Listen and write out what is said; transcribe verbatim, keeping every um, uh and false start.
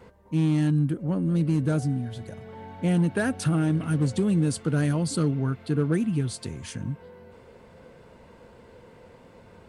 and well, maybe a dozen years ago. And at that time, I was doing this, but I also worked at a radio station.